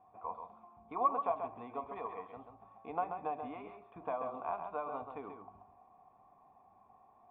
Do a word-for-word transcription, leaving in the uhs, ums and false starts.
He won the Champions League on three occasions, in nineteen ninety-eight, two thousand and two thousand two.